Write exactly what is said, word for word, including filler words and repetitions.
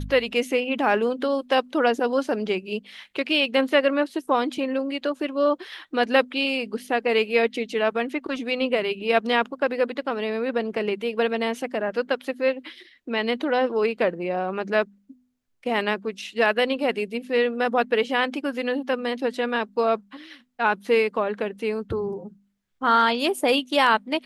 तरीके से ही ढालूं तो तब थोड़ा सा वो समझेगी। क्योंकि एकदम से अगर मैं उससे फोन छीन लूंगी तो फिर वो मतलब कि गुस्सा करेगी और चिड़चिड़ापन, फिर कुछ भी नहीं करेगी, अपने आप को कभी कभी तो कमरे में भी बंद कर लेती है। एक बार मैंने ऐसा करा तो तब से फिर मैंने थोड़ा वो ही कर दिया, मतलब कहना कुछ ज्यादा नहीं कहती थी। फिर मैं बहुत परेशान थी कुछ दिनों से, तब मैंने सोचा मैं आपको अब आपसे कॉल करती हूँ तो। हाँ, ये सही किया आपने।